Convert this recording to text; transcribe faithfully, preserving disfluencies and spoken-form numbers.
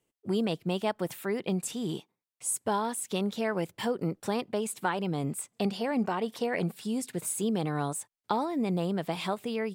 We make makeup with fruit and tea, spa skincare with potent plant-based vitamins, and hair and body care infused with sea minerals, all in the name of a healthier,